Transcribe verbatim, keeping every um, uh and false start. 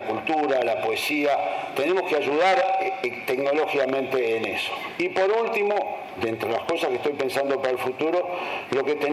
cultura, la poesía, tenemos que ayudar eh, tecnológicamente en eso. Y por último, de entre las cosas que estoy pensando para el futuro, lo que tenemos